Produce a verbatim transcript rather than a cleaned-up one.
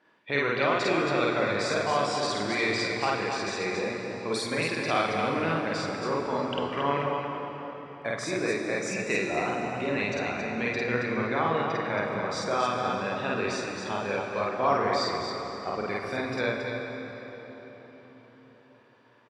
Herodoto Carnicephos historias Hadexisese, os metatagnomena ex anthropon topron, exile exitela, geneta, metaertimagalan te caephamastat, and helis hader barbaresis, abadecente